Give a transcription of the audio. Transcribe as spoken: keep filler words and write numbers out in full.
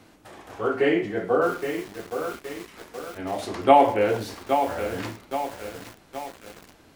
bird cage, you got a bird cage, you got a bird cage, you got a bird, and also the dog beds, dog bed, dog bed, dog bed.